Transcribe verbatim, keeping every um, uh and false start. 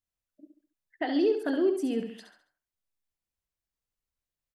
خليه خلوه يطير.